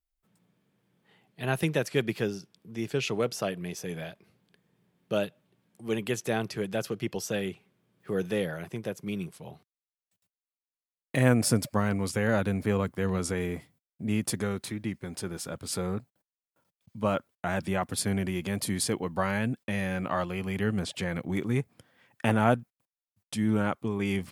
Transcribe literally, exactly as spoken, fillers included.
And I think that's good because the official website may say that. But when it gets down to it, that's what people say who are there. And I think that's meaningful. And since Brian was there, I didn't feel like there was a need to go too deep into this episode. But I had the opportunity again to sit with Brian and our lay leader, Miss Janet Wheatley. And I do not believe